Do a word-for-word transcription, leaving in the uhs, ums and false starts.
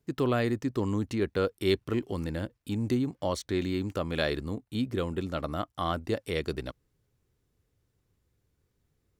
ആയിരത്തി തൊള്ളായിരത്തി തൊണ്ണൂറ്റിയെട്ട് ഏപ്രിൽ ഒന്നിന് ഇന്ത്യയും ഓസ്ട്രേലിയയും തമ്മിലായിരുന്നു ഈ ഗ്രൗണ്ടിൽ നടന്ന ആദ്യ ഏകദിനം.